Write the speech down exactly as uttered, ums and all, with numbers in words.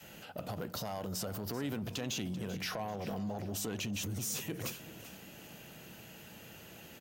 a public cloud and so forth, or even potentially, you know, trial it on multiple search engines.